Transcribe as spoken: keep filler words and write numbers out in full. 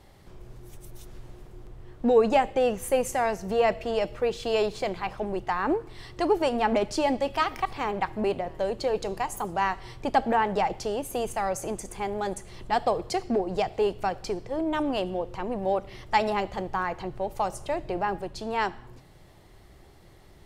Buổi giao tiền Caesars vê i pê Appreciation hai không một tám. Thưa quý vị, nhằm để tri ân tới các khách hàng đặc biệt đã tới chơi trong các sòng bar, thì tập đoàn giải trí Caesars Entertainment đã tổ chức buổi dạ tiệc vào chiều thứ Năm ngày một tháng mười một tại nhà hàng Thần Tài, thành phố Foster, tiểu bang Virginia.